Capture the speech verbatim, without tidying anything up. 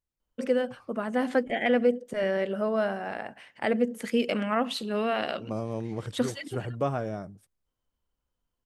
كده وبعدها فجأة قلبت آه، اللي هو قلبت سخيف، ما اعرفش اللي هو ما ما ما كنتش ما شخصيته. كنتش بحبها يعني.